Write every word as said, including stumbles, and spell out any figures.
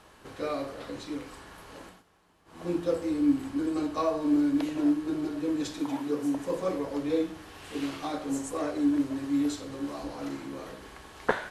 كثير. كنت فيهم ممن قاوم ممن ممن لم يستجب له ففر عدي بن حاتم الطائي من النبي صلى الله عليه وآله.